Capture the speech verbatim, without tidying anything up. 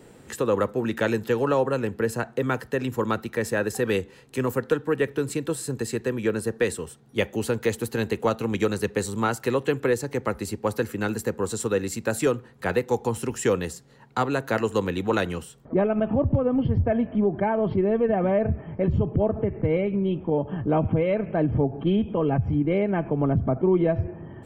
El de Obra Pública le entregó la obra a la empresa Emactel Informática S A de C V, quien ofertó el proyecto en ciento sesenta y siete millones de pesos, y acusan que esto es treinta y cuatro millones de pesos más que la otra empresa que participó hasta el final de este proceso de licitación, Cadeco Construcciones. Habla Carlos Lomelí Bolaños. Y a lo mejor podemos estar equivocados y debe de haber el soporte técnico, la oferta, el foquito, la sirena, como las patrullas,